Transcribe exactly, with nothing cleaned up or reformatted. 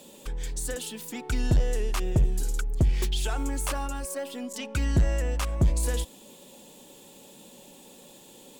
Session fikile Shami Sava session tikile Session